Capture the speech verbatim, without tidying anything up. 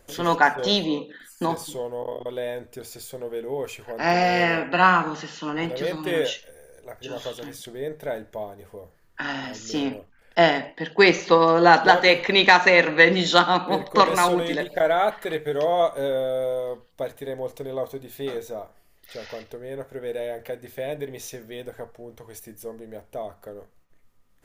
se, Sono cattivi? se No. sono lenti o se sono veloci, Eh, quantomeno. bravo, se sono lenti o sono veloci. Ovviamente eh, la prima cosa che Giusto. subentra è il panico, Eh, sì. almeno. Eh, per questo la, la Per, tecnica serve, diciamo, per come torna sono io di utile. carattere, però, eh, partirei molto nell'autodifesa, cioè quantomeno proverei anche a difendermi se vedo che appunto questi zombie mi attaccano.